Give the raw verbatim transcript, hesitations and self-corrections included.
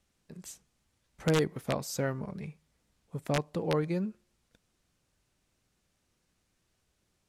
Pray without ceremony, without the organ.